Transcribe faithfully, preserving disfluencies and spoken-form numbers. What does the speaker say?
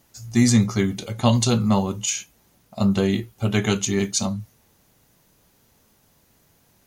These include a content knowledge and a pedagogy exam.